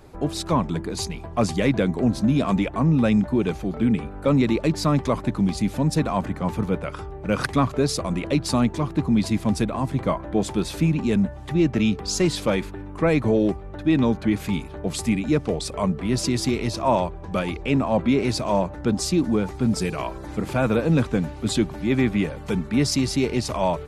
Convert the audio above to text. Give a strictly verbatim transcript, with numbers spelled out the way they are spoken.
of skadelik is nie. As jy dink ons nie aan die aanlyn kode voldoen nie, kan jy die Uitsaai Klagtekommissie van Suid-Afrika verwittig. Rig klagtes aan die Uitsaai Klagtekommissie van Suid-Afrika, posbus vier een twee drie ses vyf, Craig Hall twee nul twee vier, of stuur die e-pos aan b c c s a by n a b s a punt co punt z a. Vir verdere inligting besoek w w w punt b c c s a